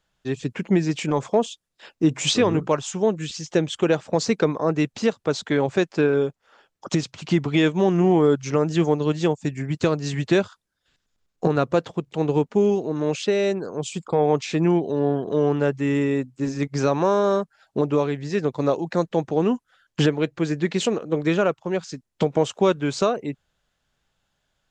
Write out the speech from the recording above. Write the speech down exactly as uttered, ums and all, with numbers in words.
J'ai fait toutes mes études en France. Et tu sais, on nous Mhm. parle souvent du système scolaire français comme un des pires parce que, en fait, euh, pour t'expliquer brièvement, nous, euh, du lundi au vendredi, on fait du huit heures à dix-huit heures. On n'a pas trop de temps de repos, on enchaîne. Ensuite, quand on rentre chez nous, on, on a des, des examens, on doit réviser, donc on n'a aucun temps pour nous. J'aimerais te poser deux questions. Donc déjà, la première, c'est t'en penses quoi de ça? Et